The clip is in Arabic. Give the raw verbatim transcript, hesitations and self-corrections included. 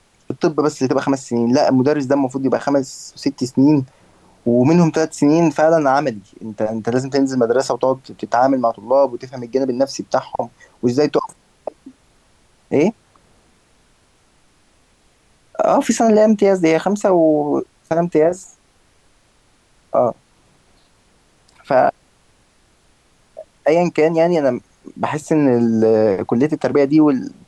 الطب بس تبقى خمس سنين، لا المدرس ده المفروض يبقى خمس ست سنين، ومنهم ثلاث سنين فعلا عملي. انت انت لازم تنزل مدرسه وتقعد تتعامل مع طلاب وتفهم الجانب النفسي بتاعهم وازاي تقف. ايه. اه في سنه اللي هي امتياز، دي هي خمسه وسنه امتياز. اه. فايا كان يعني انا بحس ان ال- كليه التربيه دي